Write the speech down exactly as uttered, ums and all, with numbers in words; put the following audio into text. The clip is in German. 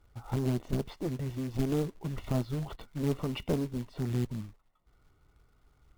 handelt selbst in diesem Sinne und versucht, nur von Spenden zu leben.